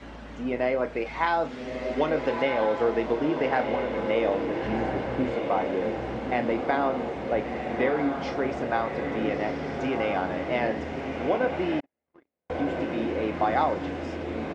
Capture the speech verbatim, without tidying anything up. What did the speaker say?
D N A, like they have one of the nails, or they believe they have one of the nails that Jesus was crucified with, and they found like very trace amounts of D N A, D N A on it. And one of the used to be a biologist,